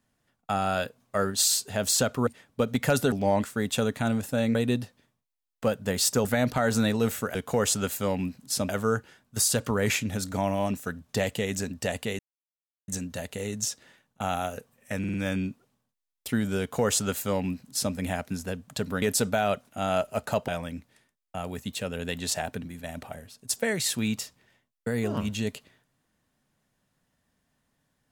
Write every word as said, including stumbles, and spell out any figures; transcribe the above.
uh, are have separated, but because they're long for each other kind of a thing, rated, but they're still vampires and they live for the course of the film. Some ever the separation has gone on for decades and decades and decades, uh, and then through the course of the film, something happens that to bring. It's about uh, a coupling uh, with each other. They just happen to be vampires. It's very sweet, very huh. elegiac.